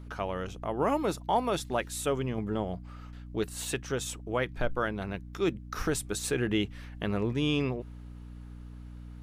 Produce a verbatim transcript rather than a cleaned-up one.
colors. Aroma is almost like Sauvignon Blanc, with citrus, white pepper, and then a good crisp acidity and a lean